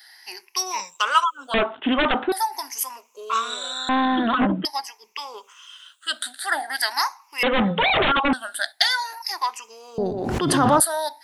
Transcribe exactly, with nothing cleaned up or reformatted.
또 응. 날아가는 거야. 길 가다 풍선껌 주워 먹고 그래가지고 또 그게 부풀어 오르잖아? 얘가 또 날아가는 거면서 에옹 해가지고 또 잡아서